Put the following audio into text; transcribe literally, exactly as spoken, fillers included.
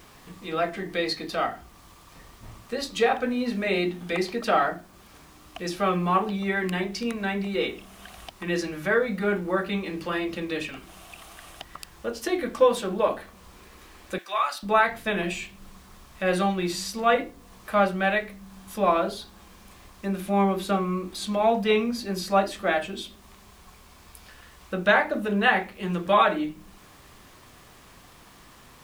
the electric bass guitar. This Japanese-made bass guitar is from model year nineteen ninety-eight and is in very good working and playing condition. Let's take a closer look. The gloss black finish has only slight cosmetic flaws in the form of some small dings and slight scratches. The back of the neck and the body